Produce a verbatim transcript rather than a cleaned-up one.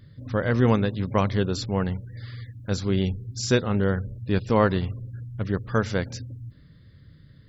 for everyone that you've brought here this morning as we sit under the authority of your perfect